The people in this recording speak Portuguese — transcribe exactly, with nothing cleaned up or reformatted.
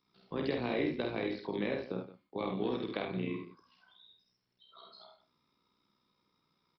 Onde a raiz da raiz começa, o amor do carneiro.